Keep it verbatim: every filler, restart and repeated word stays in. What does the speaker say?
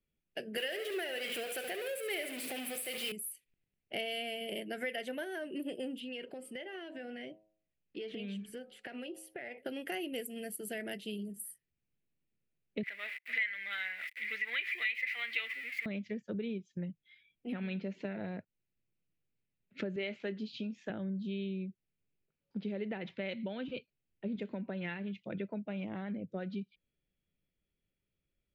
A grande maioria de outros, até nós mesmos, como você disse. É, na verdade, é uma, um dinheiro considerável, né? E a gente Sim. precisa ficar muito esperto pra não cair mesmo nessas armadilhas. Eu tava vendo uma, inclusive uma influencer falando de outros influencers sobre isso, né? Realmente essa... fazer essa distinção de, de realidade. É bom a gente, a gente acompanhar, a gente pode acompanhar, né? Pode